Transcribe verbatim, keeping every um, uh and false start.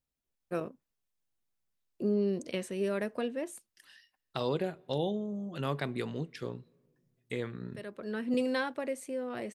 Pero, mm, eso, ¿y ahora cuál ves? Ahora, oh, no, cambió mucho. Em, Pero por- no es ni nada parecido a